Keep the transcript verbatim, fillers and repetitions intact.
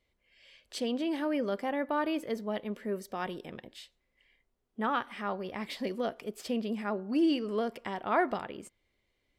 Changing how we look at our bodies is what improves body image. Not how we actually look. It's changing how we look at our bodies.